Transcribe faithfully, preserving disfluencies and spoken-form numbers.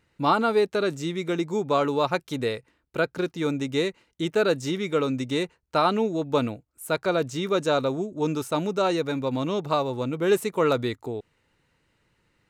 ಮಾನವೇತರ ಜೀವಿಗಳಿಗೂ ಬಾಳುವ ಹಕ್ಕಿದೆ. ಪ್ರಕೃತಿಯೊಂದಿಗೆ, ಇತರ ಜೀವಿಗಳೊಂದಿಗೆ ತಾನೂ ಒಬ್ಬನು, ಸಕಲ ಜೀವಜಾಲವೂ ಒಂದು ಸಮುದಾಯವೆಂಬ ಮನೋಭಾವವನ್ನು ಬೆಳೆಸಿಕೊಳ್ಳಬೇಕು.